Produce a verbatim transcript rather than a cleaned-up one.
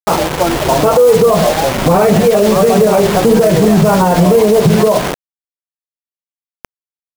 他都会说马来西亚人飞机还住在新山啊，你们有没有听过？